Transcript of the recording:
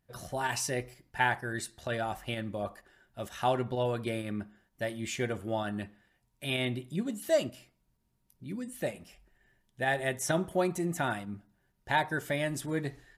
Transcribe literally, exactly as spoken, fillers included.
classic Packers playoff handbook of how to blow a game that you should have won. And you would think, you would think that at some point in time, Packer fans would